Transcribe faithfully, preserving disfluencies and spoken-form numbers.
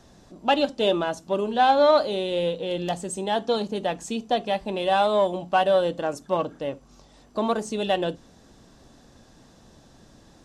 Varios temas. Por un lado, eh, el asesinato de este taxista que ha generado un paro de transporte. ¿Cómo recibe la noticia?